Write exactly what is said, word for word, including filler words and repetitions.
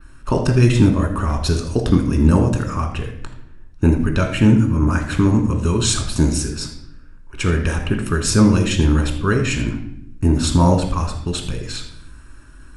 Cultivation of our crops has ultimately no other object than the production of a maximum of those substances which are adapted for assimilation and respiration in the smallest possible space.